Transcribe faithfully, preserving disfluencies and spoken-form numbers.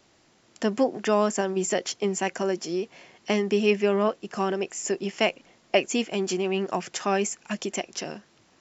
the book draws on research in psychology and behavioural economics to effect active engineering of choice architecture